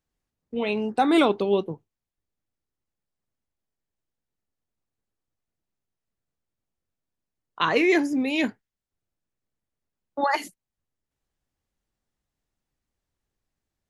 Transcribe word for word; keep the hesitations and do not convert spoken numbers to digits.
Cuéntamelo todo. Ay, Dios mío. Pues,